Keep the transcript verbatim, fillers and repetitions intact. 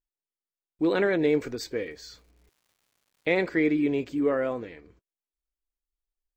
We'll enter a name for the space and create a unique U R L name.